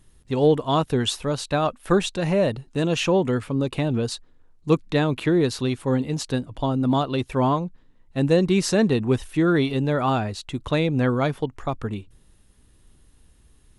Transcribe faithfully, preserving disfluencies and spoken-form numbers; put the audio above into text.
The old authors thrust out first a head, then a shoulder from the canvas, looked down curiously for an instant upon the motley throng, and then descended with fury in their eyes to claim their rifled property.